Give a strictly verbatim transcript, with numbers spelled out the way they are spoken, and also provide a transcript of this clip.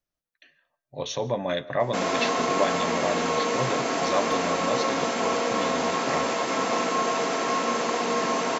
Особа має право на відшкодування моральної шкоди, завданої внаслідок порушення її прав.